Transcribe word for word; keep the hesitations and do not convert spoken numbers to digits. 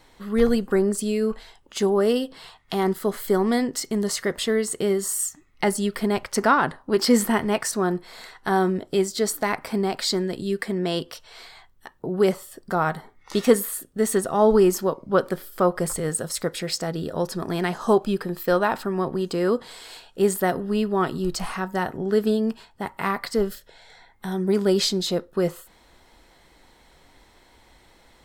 really brings you joy and fulfillment in the scriptures is as you connect to God, which is that next one, um, is just that connection that you can make with God. Because this is always what, what the focus is of scripture study ultimately. And I hope you can feel that from what we do, is that we want you to have that living, that active um, relationship with